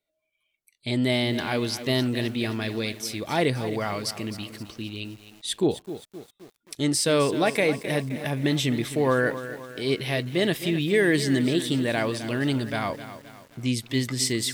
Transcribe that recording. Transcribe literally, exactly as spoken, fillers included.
And then I was then going to be on my way to Idaho, where I was going to be completing school. And so, like I had have mentioned before, it had been a few years in the making that I was learning about these businesses